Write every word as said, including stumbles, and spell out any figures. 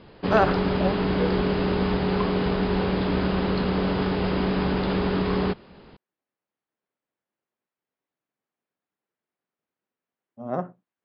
Ah, ok. Ah.